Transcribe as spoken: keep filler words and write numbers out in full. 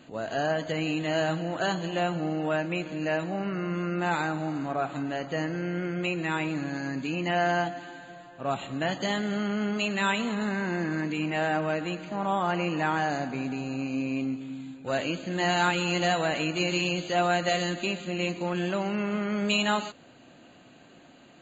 وآتيناه أهله ومثلهم معهم رحمة من عندنا رحمة من عندنا وذكرى للعابدين وإسماعيل وإدريس وذا الكفل كل من الصالحين